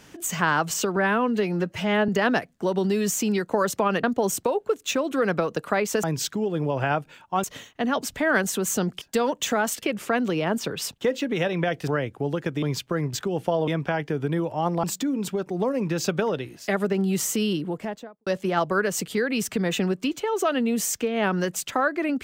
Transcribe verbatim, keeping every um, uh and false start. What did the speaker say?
have surrounding the pandemic. Global News senior correspondent Temple spoke with children about the crisis and schooling will have on and helps parents with some don't trust kid-friendly answers. Kids should be heading back to break. We'll look at the spring school following the impact of the new online students with learning disabilities. Everything you see. We'll catch up with the Alberta Securities Commission with details on a new scam that's targeting